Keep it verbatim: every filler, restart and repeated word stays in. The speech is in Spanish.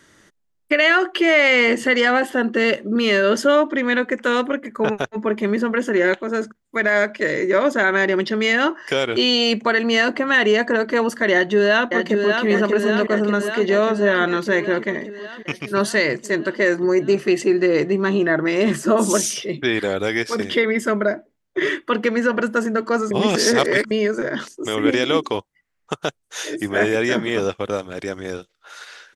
Creo que sería bastante miedoso, primero que todo, porque como porque mi hombre haría cosas fuera que yo, o sea, me daría mucho miedo. Claro. Y por el miedo que me daría, creo que buscaría ayuda, porque porque mis hombres haciendo cosas más que yo, o sea, no sé, creo que, no sé, siento que es muy difícil de, de imaginarme eso, porque, Sí, la verdad que sí. porque mi sombra, porque mi sombra está haciendo cosas muy Oh, sape, eh, mí, o sea, me volvería sí, loco y me daría exacto. miedo, es verdad, me daría miedo.